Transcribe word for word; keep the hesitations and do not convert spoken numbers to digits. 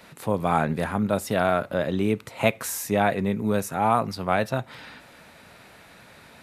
vor Wahlen. Wir haben das ja äh, erlebt, Hacks ja in den U S A und so weiter.